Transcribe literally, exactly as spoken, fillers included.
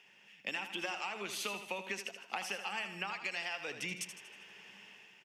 And after that, I was so focused, I said, I am not going to have a detailed